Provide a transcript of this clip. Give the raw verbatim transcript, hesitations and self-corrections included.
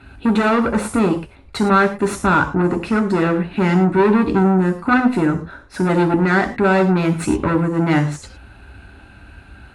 He drove a stake to mark the spot where the killdeer hen brooded in the cornfield so that he would not drive Nancy over the nest.